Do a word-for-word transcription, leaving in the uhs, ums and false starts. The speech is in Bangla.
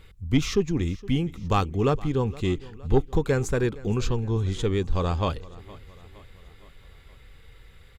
বিশ্বজুড়েই পিঙ্ক বা গোলাপি রঙকে বক্ষ ক্যান্সারের অনুষঙ্গ হিসেবে ধরা হয়